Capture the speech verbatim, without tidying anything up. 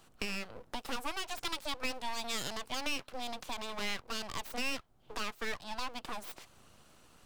Um, because then they're just going to keep on doing it, and if you're not communicating that, then it's not their fault either, because